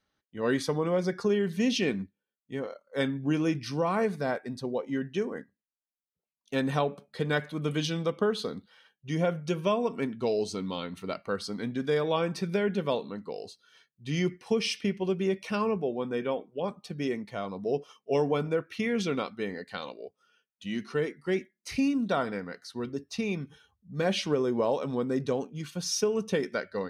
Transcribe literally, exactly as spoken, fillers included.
You know, are you someone who has a clear vision, you know, and really drive that into what you're doing and help connect with the vision of the person? Do you have development goals in mind for that person? And do they align to their development goals? Do you push people to be accountable when they don't want to be accountable or when their peers are not being accountable? Do you create great team dynamics where the team mesh really well, and when they don't, you facilitate that going